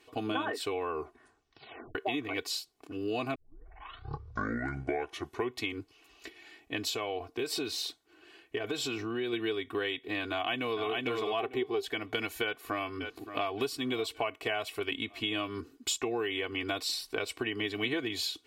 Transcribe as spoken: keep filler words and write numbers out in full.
supplements no. or, or anything. It's one hundred bucks of protein. And so this is, yeah, this is really, really great. And uh, I know that I know there's a lot of people that's going to benefit from uh, listening to this podcast for the E P M story. I mean, that's that's pretty amazing. We hear these